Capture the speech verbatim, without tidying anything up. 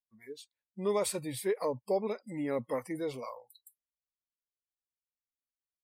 A més, no va satisfer al poble ni al partit eslau.